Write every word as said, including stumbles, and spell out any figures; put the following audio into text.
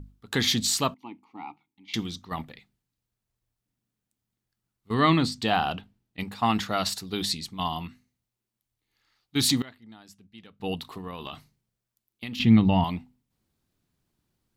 because she'd slept like crap and she was grumpy. Verona's dad, in contrast to Lucy's mom, Lucy recognized the beat-up old Corolla, inching along